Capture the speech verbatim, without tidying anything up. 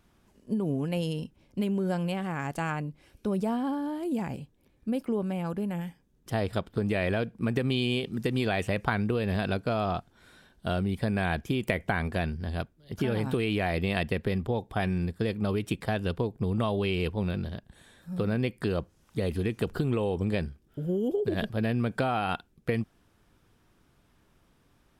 หนูในในเมืองเนี่ยค่ะอาจารย์ตัวใหญ่ใหญ่ไม่กลัวแมวด้วยนะใช่ครับส่วนใหญ่แล้วมันจะมีมันจะมีหลายสายพันธุ์ด้วยนะฮะแล้วก็มีขนาดที่แตกต่างกันนะครับที่เราเห็นตัวใหญ่ๆเนี่ยอาจจะเป็นพวกพันธุ์เขาเรียกนอร์เวจิคัสหรือพวกหนูนอร์เวย์พวกนั้นนะฮะตัวนั้นเนี่ยเกือบใหญ่สุดได้เกือบครึ่งโลเหมือนกันนะเพราะนั้นมันก็เป็น